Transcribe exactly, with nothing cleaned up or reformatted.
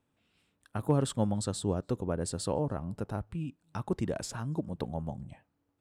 Aku harus ngomong sesuatu kepada seseorang, tetapi aku tidak sanggup untuk ngomongnya.